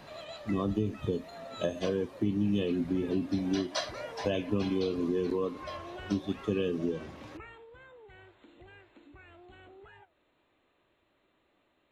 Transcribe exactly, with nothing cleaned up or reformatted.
Nowadays, that I have a feeling I will be helping you track down your wayward visitor as well.